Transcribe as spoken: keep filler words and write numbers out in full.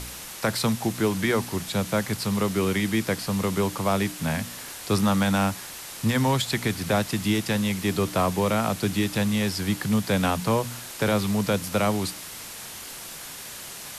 tak som kúpil biokurčatá. Keď som robil ryby, tak som robil kvalitné. To znamená, nemôžete, keď dáte dieťa niekde do tábora a to dieťa nie je zvyknuté na to, teraz mu dať zdravú